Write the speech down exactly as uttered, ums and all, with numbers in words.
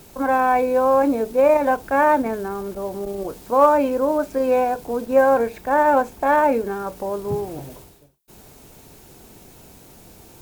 В районе в белокаменном дому свои русые кудерышка оставив на полу.